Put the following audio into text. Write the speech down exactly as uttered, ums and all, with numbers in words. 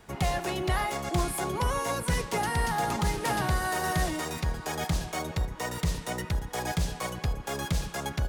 Every night puse muzika wena.